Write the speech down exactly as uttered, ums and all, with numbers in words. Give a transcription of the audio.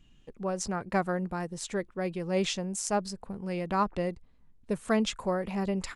it was not governed by the strict regulations subsequently adopted, the French court had entirely